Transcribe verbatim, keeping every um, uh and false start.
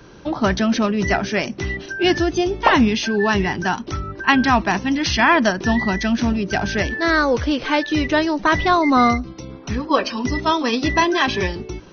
综合征收率缴税，月租金大于十五万元的，按照百分之十二的综合征收率缴税。那我可以开具专用发票吗？如果承租方为一般纳税人，